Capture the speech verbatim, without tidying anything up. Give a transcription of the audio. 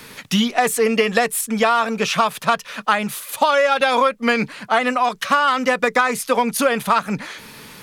die es in den letzten Jahren geschafft hat, ein Feuer der Rhythmen, einen Orkan der Begeisterung zu entfachen.